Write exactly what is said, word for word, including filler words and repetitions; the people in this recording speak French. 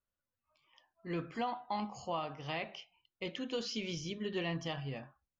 Le plan en croix grecque est tout aussi visible de l'intérieur.